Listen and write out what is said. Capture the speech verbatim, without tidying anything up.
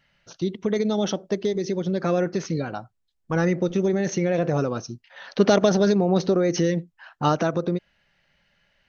Street ফুডে কিন্তু আমার সব থেকে বেশি পছন্দের খাবার হচ্ছে সিঙ্গাড়া। মানে আমি প্রচুর পরিমাণে সিঙ্গাড়া খেতে ভালোবাসি। তো তার পাশাপাশি মোমোস তো রয়েছে। আর তারপর তুমি